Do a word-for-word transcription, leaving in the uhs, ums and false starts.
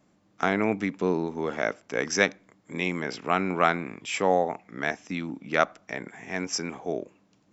I know people who have the exact name as Run Run Shaw Matthew Yap and Hanson Ho